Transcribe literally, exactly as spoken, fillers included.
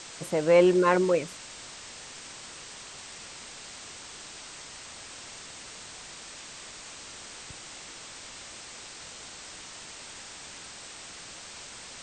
Se ve el mar muy